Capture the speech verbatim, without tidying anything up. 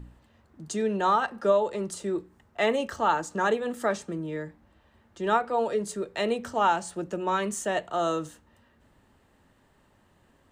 Do not go into any class, not even freshman year. Do not go into any class with the mindset of